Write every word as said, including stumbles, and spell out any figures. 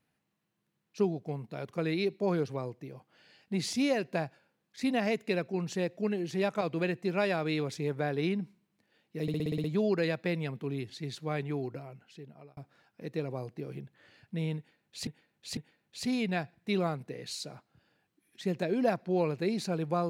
sukukuntaa, jotka oli pohjoisvaltio, niin sieltä sinä hetkenä, kun se, kun se jakautui, vedettiin rajaviiva siihen väliin, ja Juuda ja Benjam tuli siis vain Juudaan siinä etelävaltioihin, niin siinä tilanteessa sieltä yläpuolelta Israelin valtio